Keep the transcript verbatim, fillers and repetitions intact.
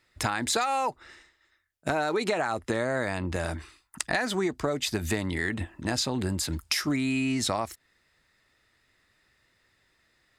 time. So uh, we get out there, and uh, as we approach the vineyard, nestled in some trees off